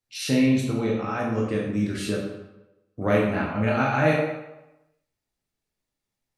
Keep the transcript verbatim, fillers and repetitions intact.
changed the way I look at leadership right now. I mean, I I